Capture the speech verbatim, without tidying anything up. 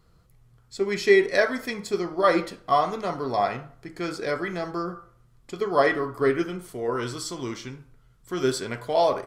So we shade everything to the right on the number line because every number to the right or greater than four is a solution for this inequality.